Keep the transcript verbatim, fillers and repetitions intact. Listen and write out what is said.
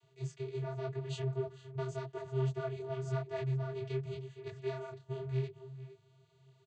इसके अलावा कमीशन को बाज़ाब्ता फौजदारी और ज़ाब्ता निभाने के भी इख्तियारात होंगे।